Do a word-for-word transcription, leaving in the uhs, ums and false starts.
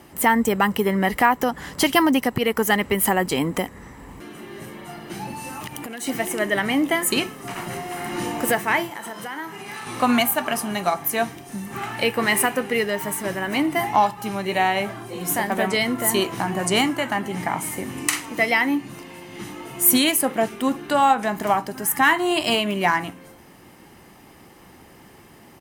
e banchi del mercato, cerchiamo di capire cosa ne pensa la gente. Conosci il Festival della Mente? Sì. Cosa fai a Sarzana? Commessa presso un negozio. E com'è stato il periodo del Festival della Mente? Ottimo, direi. Tanta abbiamo... gente? Sì, tanta gente, tanti incassi. Italiani? Sì, soprattutto abbiamo trovato toscani e emiliani.